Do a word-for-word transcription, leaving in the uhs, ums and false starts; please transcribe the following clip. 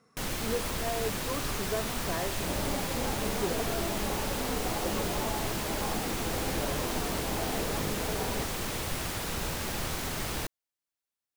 Y aurait d'autres avantages idéaux?